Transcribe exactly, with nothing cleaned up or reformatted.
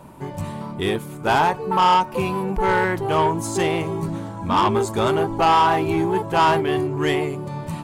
If that mockingbird don't sing, Mama's gonna buy you a diamond ring.